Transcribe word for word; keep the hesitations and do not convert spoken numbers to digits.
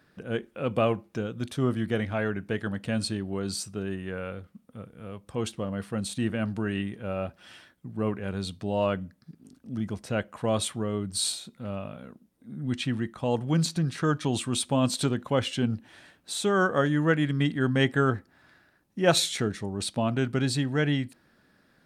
uh, about uh, the two of you getting hired at Baker McKenzie was the uh, uh, post by my friend Steve Embry, uh, wrote at his blog, Legal Tech Crossroads, uh, which he recalled Winston Churchill's response to the question, "Sir, are you ready to meet your maker?" "Yes," Churchill responded, "but is he ready